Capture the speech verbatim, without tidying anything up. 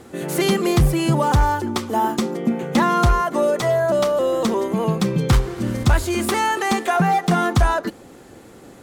See me see wahala, now I go there. Oh, but she say make a wait on top.